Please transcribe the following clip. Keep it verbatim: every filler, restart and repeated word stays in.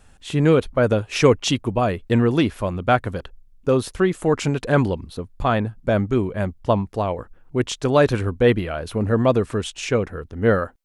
She knew it by the Shochikubai in relief on the back of it, those three fortunate emblems of pine, bamboo, and plum flower, which delighted her baby eyes when her mother first showed her the mirror.